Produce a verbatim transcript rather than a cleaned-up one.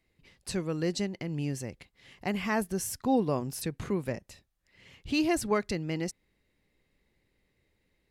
to religion and music and has the school loans to prove it. He has worked in ministry